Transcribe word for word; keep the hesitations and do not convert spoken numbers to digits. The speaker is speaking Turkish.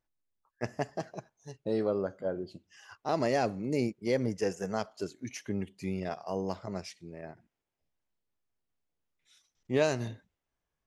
Eyvallah kardeşim. Ama ya ne yemeyeceğiz de ne yapacağız? Üç günlük dünya Allah'ın aşkına ya. Yani.